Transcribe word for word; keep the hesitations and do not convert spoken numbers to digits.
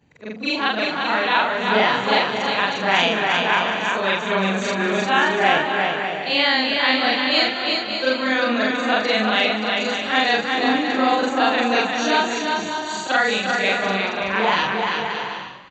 If we have a hard hours, yeah, yeah, yeah, yeah, right, right, hours, so like going through with that, right, right, right. And I'm like in, in the room or something, like, like just kind of going through all the stuff, I'm like just starting to get going. Yeah, yeah.